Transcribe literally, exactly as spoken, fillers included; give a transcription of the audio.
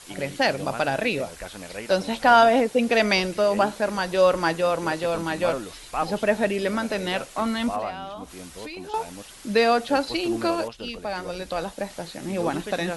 crecer, va para arriba. Entonces cada vez ese incremento va a ser mayor, mayor, mayor, mayor. Entonces es preferible mantener a un empleado fijo de ocho a cinco y pagándole todas las prestaciones y bueno, estar en